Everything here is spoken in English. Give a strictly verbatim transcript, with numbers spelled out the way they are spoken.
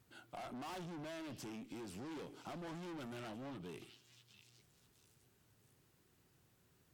Uh, my humanity is real. I'm more human than I want to be.